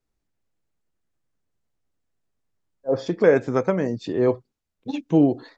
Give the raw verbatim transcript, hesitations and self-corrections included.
É os chicletes, exatamente. Eu, tipo,